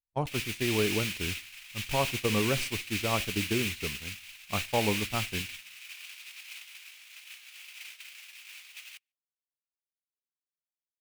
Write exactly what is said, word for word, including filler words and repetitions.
partly to see where it went to, and partly from a restless desire to be doing something, I followed the passage.